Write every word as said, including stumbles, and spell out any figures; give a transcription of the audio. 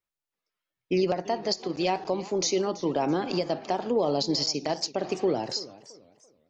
Llibertat d'estudiar com funciona el programa i adaptar-lo a les necessitats particulars.